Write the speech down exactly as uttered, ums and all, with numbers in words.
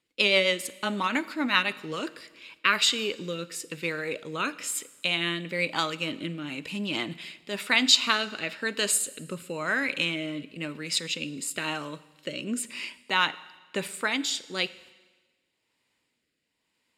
is a monochromatic look actually looks very luxe and very elegant in my opinion. The French have, I've heard this before in, you know, researching style things, that the French like